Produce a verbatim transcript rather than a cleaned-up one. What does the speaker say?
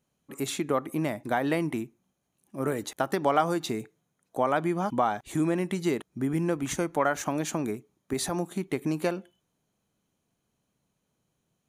SC dot ইনে গাইডলাইনটি রয়েছে। তাতে বলা হয়েছে কলা বিভাগ বা হিউম্যানিটিজের বিভিন্ন বিষয় পড়ার সঙ্গে সঙ্গে পেশামুখী টেকনিক্যাল